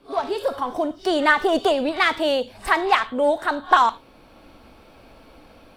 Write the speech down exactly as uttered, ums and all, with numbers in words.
ด่วนที่สุดของคุณกี่นาทีกี่วินาทีฉันอยากรู้คำตอบ